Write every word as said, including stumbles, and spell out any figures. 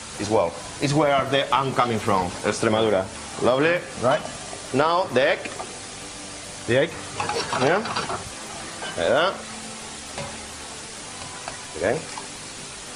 as well. It's where the, I'm coming from, Extremadura. Lovely. Right. Now the egg. The egg. Yeah. Like that. Okay.